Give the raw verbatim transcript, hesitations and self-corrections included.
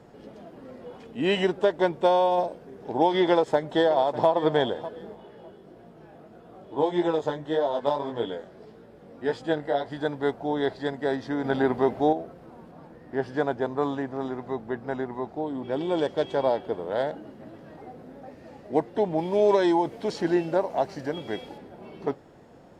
ಈಗಿರ್ತಕ್ಕಂಥ ರೋಗಿಗಳ ಸಂಖ್ಯೆಯ ಆಧಾರದ ಮೇಲೆ ರೋಗಿಗಳ ಸಂಖ್ಯೆಯ ಆಧಾರದ ಮೇಲೆ ಎಷ್ಟು ಜನಕ್ಕೆ ಆಕ್ಸಿಜನ್ ಬೇಕು, ಎಷ್ಟು ಜನಕ್ಕೆ ಐಸಿಯುನಲ್ಲಿ ಇರಬೇಕು, ಎಷ್ಟು ಜನ ಜನರಲ್ ಇದರಲ್ಲಿ ಇರಬೇಕು, ಬೆಡ್ನಲ್ಲಿ ಇರಬೇಕು, ಇವನ್ನೆಲ್ಲ ಲೆಕ್ಕಾಚಾರ ಹಾಕಿದ್ರೆ ಒಟ್ಟು ಮುನ್ನೂರ ಐವತ್ತು ಸಿಲಿಂಡರ್ ಆಕ್ಸಿಜನ್ ಬೇಕು.